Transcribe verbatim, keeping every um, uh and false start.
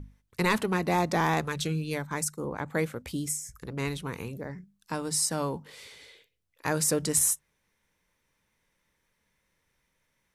And after my dad died, my junior year of high school, I prayed for peace and to manage my anger. I was so, I was so dis.